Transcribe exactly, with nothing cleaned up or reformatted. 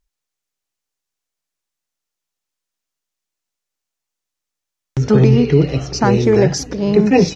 Today, Sanchi will explain